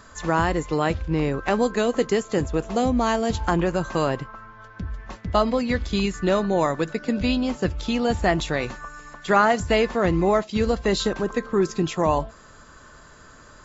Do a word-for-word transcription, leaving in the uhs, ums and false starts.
This ride is like new and will go the distance with low mileage under the hood. Fumble your keys no more with the convenience of keyless entry. Drive safer and more fuel efficient with the cruise control.